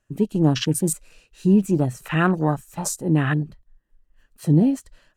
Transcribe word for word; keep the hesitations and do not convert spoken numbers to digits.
Wikingerschiffes hielt sie das Fernrohr fest in der Hand. Zunächst